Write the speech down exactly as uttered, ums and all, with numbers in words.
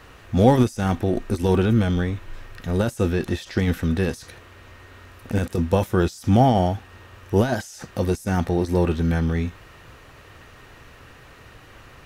More of the sample is loaded in memory and less of it is streamed from disk. And if the buffer is small, less of the sample is loaded in memory